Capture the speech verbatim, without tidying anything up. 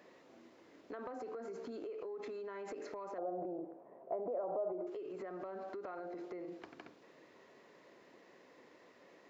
Number sequence is T eight zero three nine six four seven B. And date of birth is eighth December two thousand fifteen.